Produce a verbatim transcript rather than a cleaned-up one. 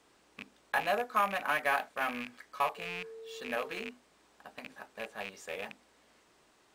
Another comment I got from Caulking Shinobi, I think that's how you say it.